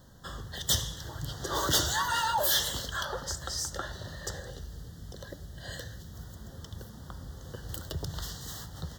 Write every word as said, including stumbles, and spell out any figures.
What are you talking about? No, it's just Terry.